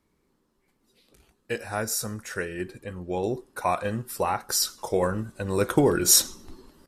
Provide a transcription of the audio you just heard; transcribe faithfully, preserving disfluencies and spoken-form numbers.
It has some trade in wool, cotton, flax, corn and liqueurs.